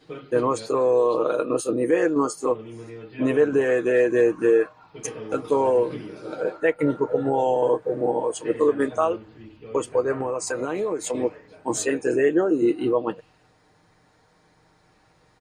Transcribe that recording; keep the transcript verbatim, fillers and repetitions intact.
de nuestro, nuestro nivel, nuestro nivel de, de, de, de tanto técnico como, como sobre todo mental, pues podemos hacer daño y somos conscientes de ello y, y vamos allá.